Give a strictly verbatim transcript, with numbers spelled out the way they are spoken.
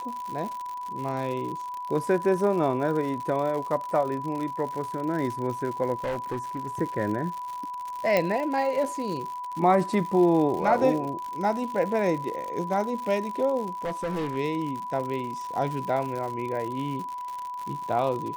né? Mas com certeza não, né? Então é o capitalismo lhe proporciona isso, você colocar o preço que você quer, né? É, né? Mas assim... Mas tipo... Nada, o... nada impede... Peraí, nada impede que eu possa rever e talvez ajudar o meu amigo aí e tal, e